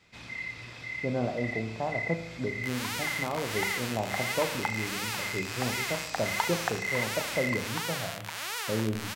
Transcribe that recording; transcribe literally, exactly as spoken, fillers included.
Cho nên là em cũng khá là thích điện như người khác nói là việc em làm không tốt điện nhiều điện cải thiện theo một cái cách tần suất, thì theo một cách xây dựng cái hệ. Tại vì